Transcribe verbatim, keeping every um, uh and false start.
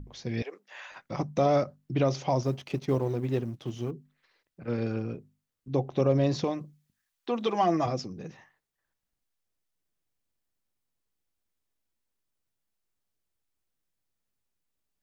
Çok severim. Hatta biraz fazla tüketiyor olabilirim tuzu. Ee, Doktoram en son durdurman lazım dedi.